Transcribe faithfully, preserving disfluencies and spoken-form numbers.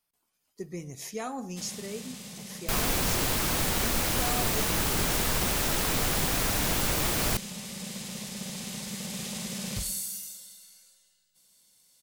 Der binne fjouwer wynstreken en fjouwer persinen en fjouwer wynproduksjefamiljes.